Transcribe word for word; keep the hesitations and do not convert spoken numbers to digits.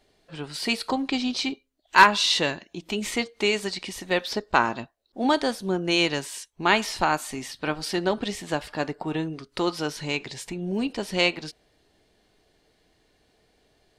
para vocês como que a gente acha e tem certeza de que esse verbo separa. Uma das maneiras mais fáceis para você não precisar ficar decorando todas as regras, tem muitas regras,